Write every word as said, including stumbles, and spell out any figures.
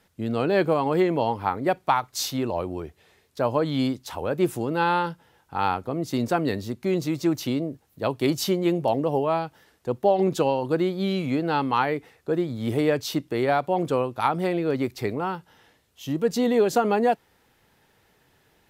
原來咧，佢話我希望行一百次來回就可以籌一啲款啦。啊，咁善心人士捐少少錢，有幾千英鎊都好啊，就幫助嗰啲醫院啊買嗰啲儀器啊設備啊，幫助減輕呢個疫情啦。殊不知呢個新聞一